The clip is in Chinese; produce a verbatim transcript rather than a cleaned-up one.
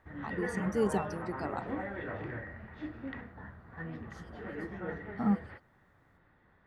啊，旅行最讲究这个了。嗯。